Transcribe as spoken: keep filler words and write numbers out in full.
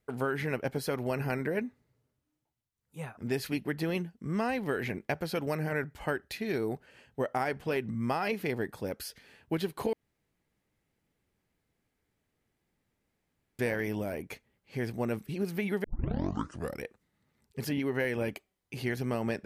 version of episode one hundred. Yeah. This week we're doing my version, episode one hundred part two, where I played my favorite clips, which of course very like, here's one of, he was very about it. And so you were very like, here's a moment